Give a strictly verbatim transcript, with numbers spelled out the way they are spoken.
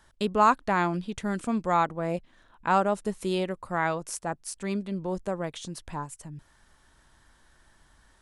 A block down, he turned from Broadway, out of the theater crowds that streamed in both directions past him.